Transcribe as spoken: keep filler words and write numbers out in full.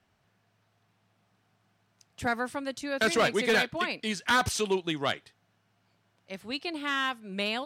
Trevor from the two oh three That's right. makes we a can great have, point. He's absolutely right. If we can have male